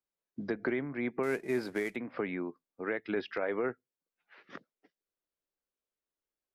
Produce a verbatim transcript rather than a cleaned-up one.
The Grim Reaper is waiting for you, reckless driver!